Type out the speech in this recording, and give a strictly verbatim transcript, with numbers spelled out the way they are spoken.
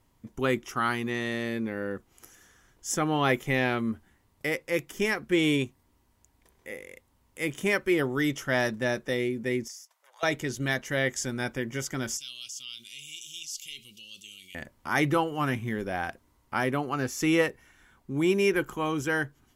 Blake Trinan or someone like him, it, it can't be it, it can't be a retread that they they like his metrics and that they're just going to sell us on. He, he's capable of doing it. I don't want to hear that. I don't want to see it. We need a closer.